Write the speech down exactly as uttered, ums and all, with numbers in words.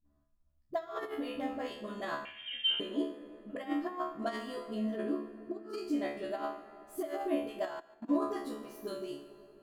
తాళపీఠంపై ఉన్న బ్రహ్మ మరియు ఇంద్రుడు పూజించినట్లుగా శవపెట్టిగా మూత చూపిస్తుంది.